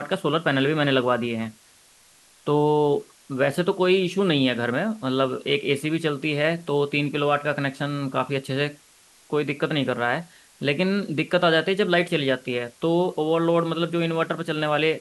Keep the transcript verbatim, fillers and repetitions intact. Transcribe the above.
का solar panel भी मैंने लगवा दिए हैं। तो वैसे तो कोई इशू नहीं है घर में, मतलब एक एसी भी चलती है, तो तीन किलोवाट का कनेक्शन काफ़ी अच्छे से, कोई दिक्कत नहीं कर रहा है। लेकिन दिक्कत आ जाती है जब लाइट चली जाती है, तो ओवरलोड, मतलब जो इन्वर्टर पर चलने वाले